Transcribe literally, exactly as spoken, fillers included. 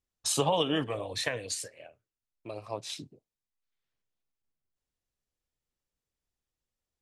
时候的日本偶像有谁啊？蛮好奇的。